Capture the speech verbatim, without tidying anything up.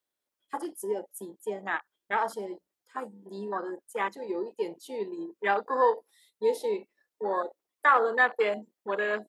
它就只有几间啊，然后而且它离我的家就有一点距离，然后过后也许我到了那边，我的